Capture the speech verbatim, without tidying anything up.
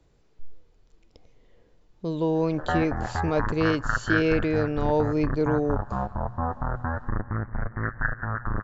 лунтик смотреть серию новый друг